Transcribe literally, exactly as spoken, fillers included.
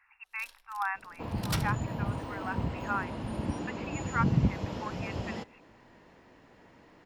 He begged the landlady to look after those who were left behind, but she interrupted him before he had finished.